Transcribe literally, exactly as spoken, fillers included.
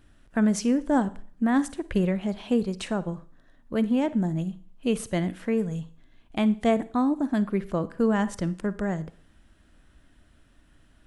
From his youth up, Master Peter had hated trouble. When he had money, he spent it freely, and fed all the hungry folk who asked him for bread.